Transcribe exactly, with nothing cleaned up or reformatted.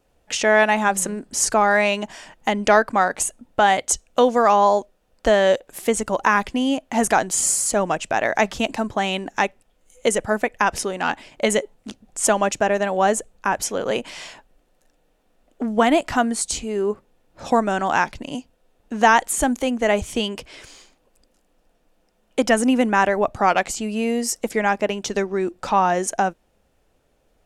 and I have some scarring and dark marks, but overall the physical acne has gotten so much better. I can't complain. I is it perfect? Absolutely not. Is it so much better than it was? Absolutely. When it comes to hormonal acne, that's something that I think it doesn't even matter what products you use if you're not getting to the root cause of